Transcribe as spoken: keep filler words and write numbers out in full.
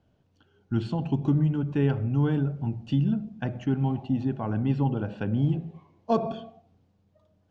Le centre communautaire Noël Anctil, actuellement utilisé par la Maison de la Famille, Hop!